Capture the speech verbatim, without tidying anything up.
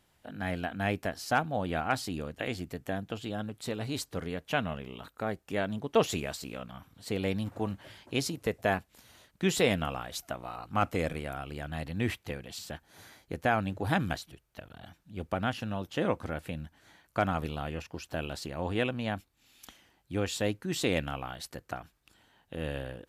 näillä, näitä samoja asioita esitetään tosiaan nyt siellä Historia Channelilla kaikkia niin kuin tosiasiana. Siellä ei niin kuin esitetä kyseenalaistavaa materiaalia näiden yhteydessä. Ja tämä on niin kuin hämmästyttävää. Jopa National Geographicin kanavilla on joskus tällaisia ohjelmia, joissa ei kyseenalaisteta ö,